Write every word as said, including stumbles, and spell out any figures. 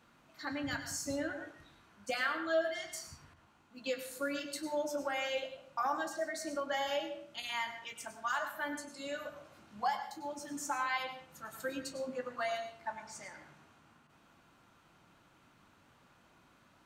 coming up soon. Download it. We give free tools away almost every single day, and it's a lot of fun to do. What tools inside for a free tool giveaway coming soon.